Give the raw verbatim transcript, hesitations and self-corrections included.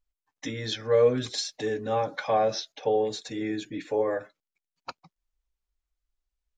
These roads did not cost tolls to use before.